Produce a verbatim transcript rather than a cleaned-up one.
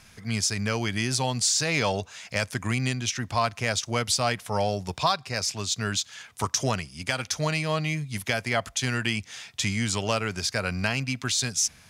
me and say, no, it is on sale at the Green Industry Podcast website for all the podcast listeners for twenty. You got a twenty on you, you've got the opportunity to use a letter that's got a ninety percent